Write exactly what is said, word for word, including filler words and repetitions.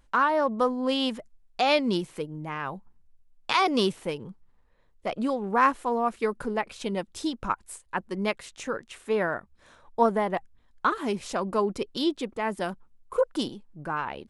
I'll believe anything now. Anything. That you'll raffle off your collection of teapots at the next church fair, or that I shall go to Egypt as a cookie guide.